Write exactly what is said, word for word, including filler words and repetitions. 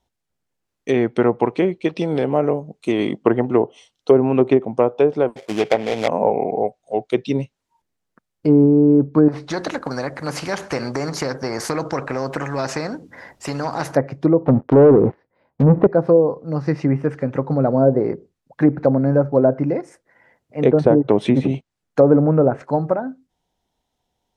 Eh, pero, ¿por qué? ¿Qué tiene de malo? Que, por ejemplo, todo el mundo quiere comprar Tesla, pues yo también, ¿no? ¿O, o, o qué tiene? Eh, pues yo te recomendaría que no sigas tendencias de solo porque los otros lo hacen, sino hasta que tú lo compruebes. En este caso, no sé si viste que entró como la moda de criptomonedas volátiles. Entonces, Exacto, sí, eh, sí. todo el mundo las compra